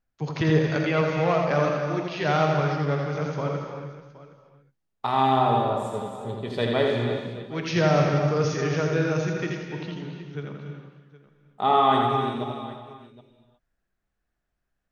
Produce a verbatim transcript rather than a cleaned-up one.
Porque a minha avó, ela odiava jogar coisa fora. Ah, nossa, eu já imagino. Odiava. Então, assim, eu já ela sempre teria um pouquinho, entendeu? Ah, entendi.